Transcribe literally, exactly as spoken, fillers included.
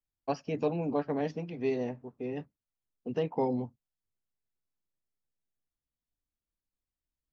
Acho que todo mundo gosta de comédia tem que ver, né? Porque não tem como.